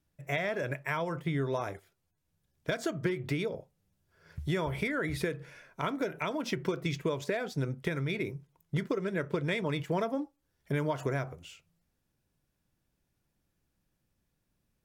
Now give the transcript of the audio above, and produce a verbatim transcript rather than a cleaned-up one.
add an hour to your life. That's a big deal. You know, here he said, I'm going to, I want you to put these twelve staffs in the attend a meeting. You put them in there, put a name on each one of them, and then watch what happens.